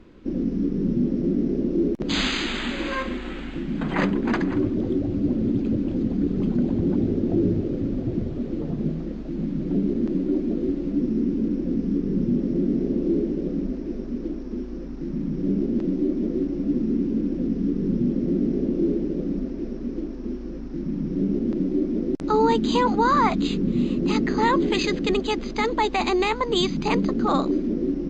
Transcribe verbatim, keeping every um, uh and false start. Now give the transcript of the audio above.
I can't watch. That clownfish is gonna get stung by the anemone's tentacles.